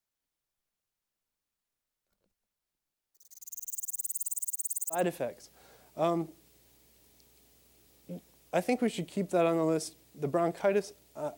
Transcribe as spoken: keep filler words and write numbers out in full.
Side effects. Um, I think we should keep that on the list. The bronchitis, uh,